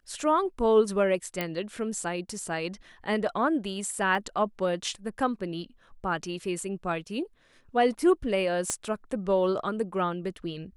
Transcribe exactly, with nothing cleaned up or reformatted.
Strong poles were extended from side to side, and on these sat or perched the company, party facing party, while two players struck the bowl on the ground between.